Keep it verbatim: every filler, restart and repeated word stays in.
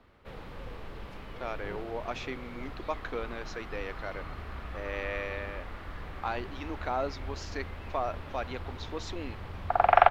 Cara, eu achei muito bacana essa ideia, cara. É... Aí, no caso, você fa faria como se fosse um